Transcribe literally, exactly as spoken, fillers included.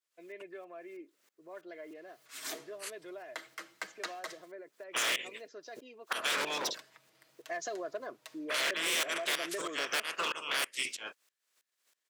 बंदे ने जो हमारी बॉट लगाई है ना, जो हमें धुला है, उसके बाद हमें लगता है कि हमने सोचा कि वो ऐसा हुआ था ना कि हमारे बंदे बोल रहे थे